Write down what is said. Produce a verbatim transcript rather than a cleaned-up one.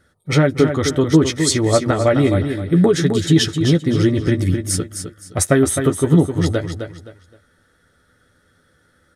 Жаль только, что дочь всего одна Валерия, и больше детишек нет и уже не предвидится. Остается только внуку ждать.